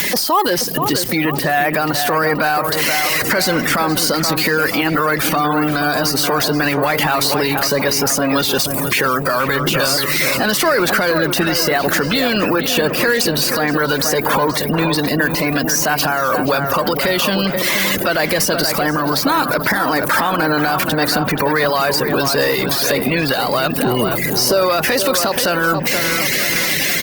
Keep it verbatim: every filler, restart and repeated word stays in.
I saw this disputed tag on a story about President Trump's unsecure Android phone uh, as the source of many White House leaks. I guess this thing was just pure garbage. Uh, and the story was credited to the Seattle Tribune, which uh, carries a disclaimer that it's a, quote, news and entertainment satire web publication. But I guess that disclaimer was not apparently prominent enough to make some people realize it was a fake news outlet. So uh, Facebook's Help Center